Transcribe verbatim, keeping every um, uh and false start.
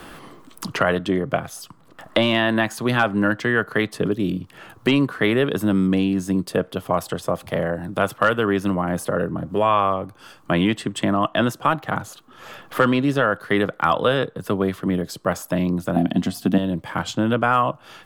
try to do your best. And next we have nurture your creativity. Being creative is an amazing tip to foster self-care. That's part of the reason why I started my blog, my YouTube channel, and this podcast. For me, these are a creative outlet. It's a way for me to express things that I'm interested in and passionate about